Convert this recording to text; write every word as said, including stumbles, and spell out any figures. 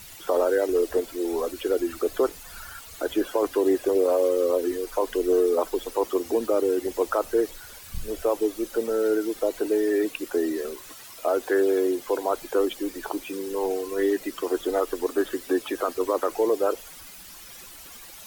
salarial pentru aducerea de jucători. Acest factor, este, un factor a fost un factor bun, dar din păcate nu s-a văzut în rezultatele echipei. Alte informații sau știu, discuții, nu, nu e etic profesional să vorbesc de ce s-a întâmplat acolo, dar